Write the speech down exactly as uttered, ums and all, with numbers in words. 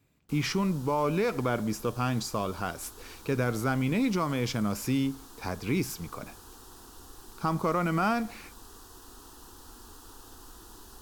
ایشون بالغ بر بیست و پنج سال هست که در زمینه جامعه شناسی تدریس میکنه. همکاران من